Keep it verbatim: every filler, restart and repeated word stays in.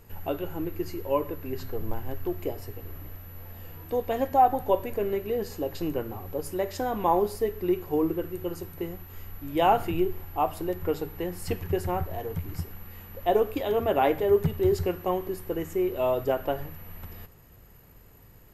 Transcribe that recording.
अगर हमें किसी और पे पेस्ट करना है तो कैसे करेंगे? तो पहले तो आपको कॉपी करने के लिए सिलेक्शन करना होता है। सिलेक्शन आप माउस से क्लिक होल्ड करके कर सकते हैं, या फिर आप सिलेक्ट कर सकते हैं शिफ्ट के साथ एरो की से। तो एरो की अगर मैं राइट एरो की प्रेस करता हूँ तो इस तरह से जाता है।